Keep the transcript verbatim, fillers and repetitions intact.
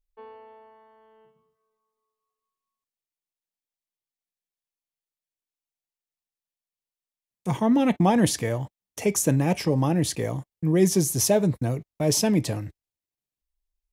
The harmonic minor scale takes the natural minor scale and raises the seventh note by a semitone.